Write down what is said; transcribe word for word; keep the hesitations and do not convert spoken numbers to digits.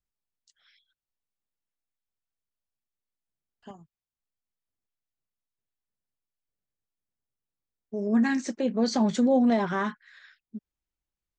ค่ะโอ้โฮนั่งสปีดโบ๊ทสองชั่วโมงเลยเหรอคะ